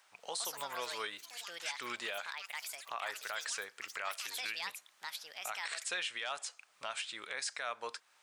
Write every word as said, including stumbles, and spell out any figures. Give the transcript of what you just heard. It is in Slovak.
osobnom rozvoji, štúdiách a aj praxe pri práci s ľuďmi. Ak chceš viac, navštív es ká bodka